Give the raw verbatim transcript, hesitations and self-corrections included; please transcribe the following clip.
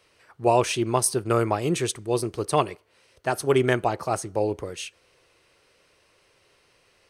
while she must have known my interest wasn't platonic. That's what he meant by classic bowl approach.